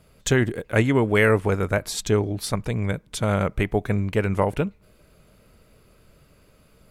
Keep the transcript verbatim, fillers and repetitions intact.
Dude, are you aware of whether that's still something that uh, people can get involved in?